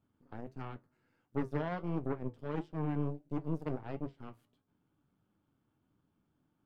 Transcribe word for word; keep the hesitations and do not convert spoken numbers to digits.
Alltag, wo Sorgen, wo Enttäuschungen, die unsere Leidenschaft